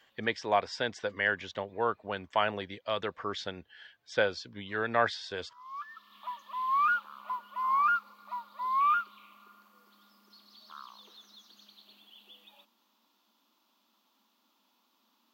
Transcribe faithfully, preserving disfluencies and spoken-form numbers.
it makes a lot of sense that marriages don't work when finally the other person says, you're a narcissist.